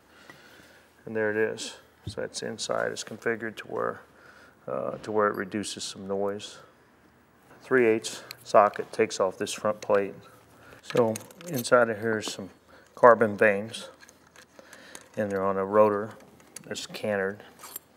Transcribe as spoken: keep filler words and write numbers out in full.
And there it is. So that's inside. It's configured to where uh, to where it reduces some noise. three eighths socket takes off this front plate. So inside of here is some carbon vanes, and they're on a rotor that's cantered.